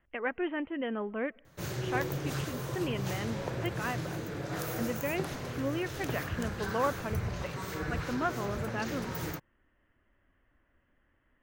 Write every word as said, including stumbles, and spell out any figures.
It represented an alert, sharp-featured simian man with thick eyebrows, and a very peculiar projection of the lower part of the face, like the muzzle of a baboon.